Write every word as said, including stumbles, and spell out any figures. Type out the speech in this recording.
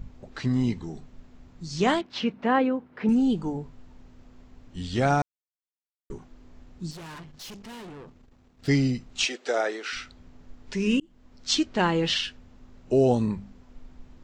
Книгу. Я читаю книгу. Я. Я читаю. Ты читаешь. Ты читаешь. Он.